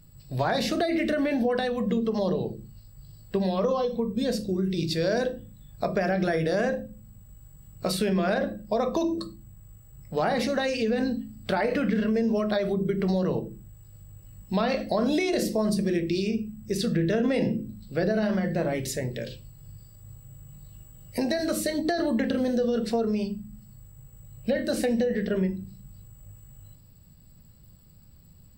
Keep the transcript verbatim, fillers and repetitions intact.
Why should I determine what I would do tomorrow? Tomorrow I could be a school teacher, a paraglider, a swimmer, or a cook. Why should I even try to determine what I would be tomorrow? My only responsibility is to determine whether I am at the right center. And then the center would determine the work for me. Let the center determine.